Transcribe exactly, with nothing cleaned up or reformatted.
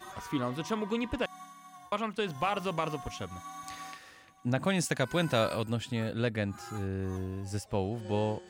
z chwilą, to czemu go nie pytać? Uważam, że to jest bardzo, bardzo potrzebne. Na koniec taka puenta odnośnie legend yy, zespołów, bo